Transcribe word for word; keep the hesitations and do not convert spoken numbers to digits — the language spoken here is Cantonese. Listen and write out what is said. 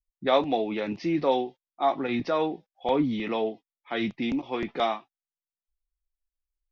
有無人知道鴨脷洲海怡路係點去㗎